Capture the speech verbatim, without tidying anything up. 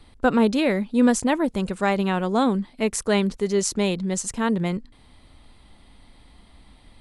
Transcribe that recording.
"But my dear, you must never think of riding out alone," exclaimed the dismayed Missus Condiment.